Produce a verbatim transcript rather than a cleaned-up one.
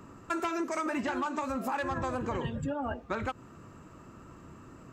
One thousand करो मेरी जान, वन थाउजेंड सारे वन थाउजेंड करो। वेलकम।